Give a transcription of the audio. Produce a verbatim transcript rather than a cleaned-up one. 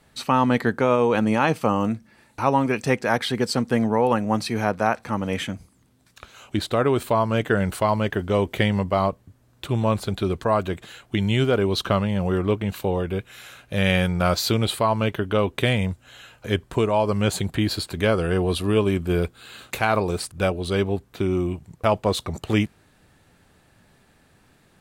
FileMaker Go and the iPhone. How long did it take to actually get something rolling once you had that combination? We started with FileMaker, and FileMaker Go came about two months into the project. We knew that it was coming, and we were looking forward to it. And as soon as FileMaker Go came, it put all the missing pieces together. It was really the catalyst that was able to help us complete